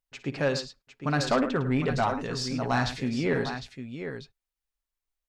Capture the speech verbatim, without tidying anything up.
because when I started to read about this in the last few years,